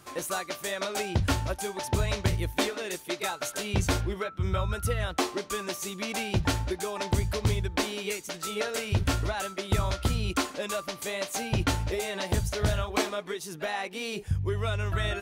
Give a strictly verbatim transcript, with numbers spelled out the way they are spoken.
It's like a family, hard to explain, but you feel it if you got the steez. We reppin' Melbourne town, rippin' the C B D. The Golden Greek call me the B H to the G L E. Riding beyond key, and nothing fancy. In a hipster and I wear my britches baggy. We runnin' red